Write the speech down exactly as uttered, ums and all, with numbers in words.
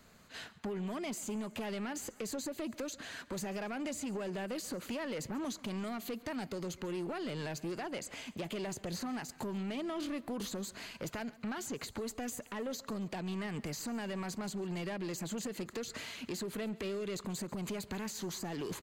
pulmones, sino que además esos efectos pues agravan desigualdades sociales, vamos, que no afectan a todos por igual en las ciudades, ya que las personas con menos recursos están más expuestas a los contaminantes, son además más vulnerables a sus efectos y sufren peores consecuencias para su salud.